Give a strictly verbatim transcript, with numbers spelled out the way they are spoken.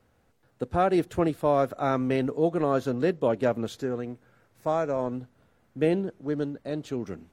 The party of twenty-five armed men, organised and led by Governor Stirling, fired on men, women and children.